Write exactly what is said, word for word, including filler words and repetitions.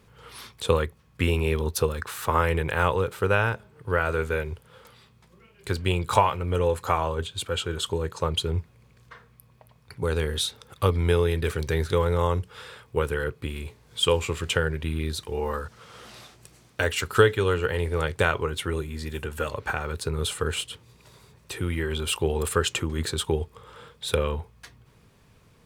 So like being able to like find an outlet for that rather than, because being caught in the middle of college, especially at a school like Clemson, where there's a million different things going on, whether it be social fraternities or extracurriculars or anything like that, but it's really easy to develop habits in those first two years of school, the first two weeks of school. So